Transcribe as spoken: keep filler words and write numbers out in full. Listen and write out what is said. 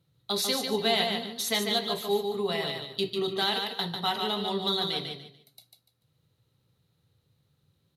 El seu govern sembla que fou cruel i Plutarc en parla molt malament.